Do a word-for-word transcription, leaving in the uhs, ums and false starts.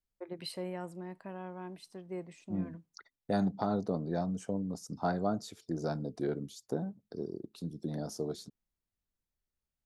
böyle bir şey yazmaya karar vermiştir diye Hmm. düşünüyorum. Yani pardon, yanlış olmasın. Hayvan çiftliği zannediyorum işte. Ee, İkinci Dünya Savaşı'nın